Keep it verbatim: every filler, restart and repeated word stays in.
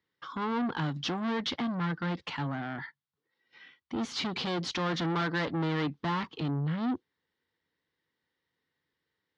home of George and Margaret Keller. These two kids, George and Margaret, married back in nineteen